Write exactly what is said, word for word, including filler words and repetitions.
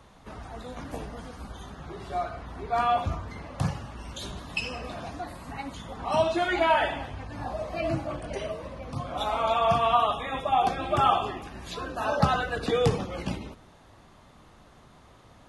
提高，好，球离开。啊，没有爆，没有爆，是打大人的球。